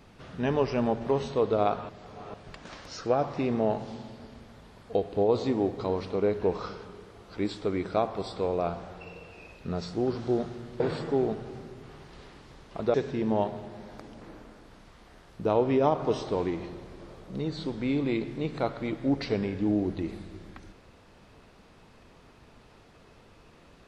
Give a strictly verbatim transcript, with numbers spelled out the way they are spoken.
Ne možemo prosto da shvatimo o pozivu, kao što rekoh, Hristovih apostola na službu apostolsku, a da sjetimo da ovi apostoli nisu bili nikakvi učeni ljudi.